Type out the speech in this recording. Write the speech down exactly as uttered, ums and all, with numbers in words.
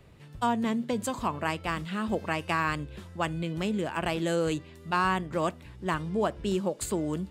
ตอนนั้นเป็นเจ้าของรายการ ห้าหก รายการวันหนึ่งไม่เหลืออะไรเลยบ้านรถหลังบวชปีหกสิบ